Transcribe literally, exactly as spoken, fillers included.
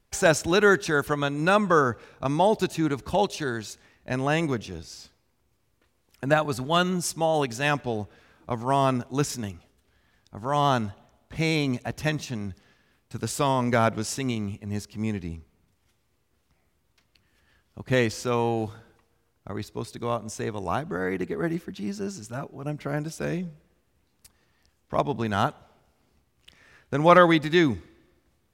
access literature from a number, a multitude of cultures and languages. And that was one small example of Ron listening, of Ron paying attention to the song God was singing in his community. Okay, so are we supposed to go out and save a library to get ready for Jesus? Is that what I'm trying to say? Probably not. Then what are we to do?